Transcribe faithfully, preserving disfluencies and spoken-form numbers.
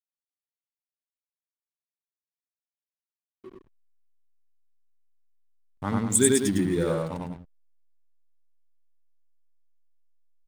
Hani müzet gibiydi ya. Tamam.